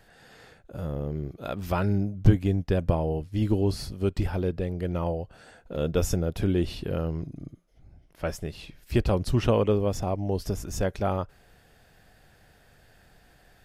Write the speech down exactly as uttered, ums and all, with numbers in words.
Ähm, wann beginnt der Bau? Wie groß wird die Halle denn genau? Äh, das sind natürlich, ähm, weiß nicht, viertausend Zuschauer oder sowas haben muss, das ist ja klar.